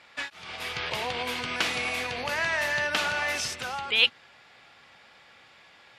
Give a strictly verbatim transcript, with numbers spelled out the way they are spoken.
Big